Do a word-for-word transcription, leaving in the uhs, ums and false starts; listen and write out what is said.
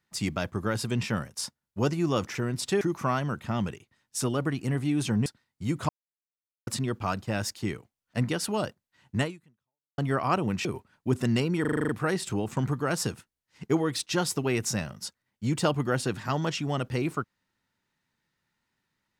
To you by Progressive Insurance. Whether you love Insurance too, true crime or comedy, celebrity interviews or news, you call what's in your podcast queue. And guess what? Now you can call on your auto insurance with the Name Your Price tool from Progressive. It works just the way it sounds. You tell Progressive how much you want to pay for